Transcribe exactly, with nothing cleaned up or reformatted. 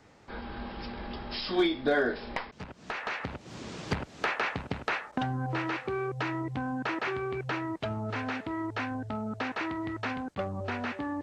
Sweet dirt.